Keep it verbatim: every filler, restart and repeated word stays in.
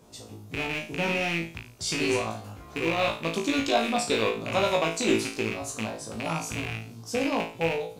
裏面シワフロア、まあ、時々ありますけどなかなかバッチリ映ってるのは少ないですよね。あ、少ない。それのこ